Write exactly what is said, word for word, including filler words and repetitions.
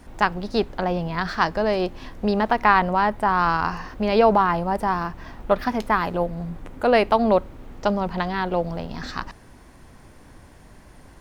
จากวิกฤตอะไรอย่างเงี้ยค่ะก็เลยมีมาตรการว่าจะมีนโยบายว่าจะลดค่าใช้จ่ายลงก็เลยต้องลดจำนวนพนักงานลงอะไรอย่างเงี้ยค่ะ